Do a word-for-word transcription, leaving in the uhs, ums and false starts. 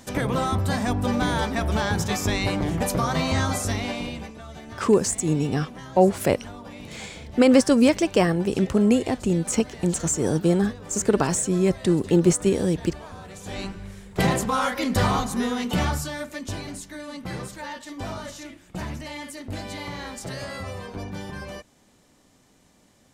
Kursstigninger og fald. Men hvis du virkelig gerne vil imponere dine tech-interesserede venner, så skal du bare sige, at du investerede i Bitcoin.